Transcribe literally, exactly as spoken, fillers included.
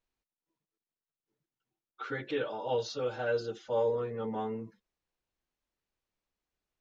Cricket also has a following among